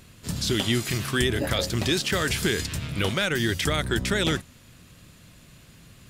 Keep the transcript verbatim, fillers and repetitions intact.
so you can create a custom discharge fit, no matter your truck or trailer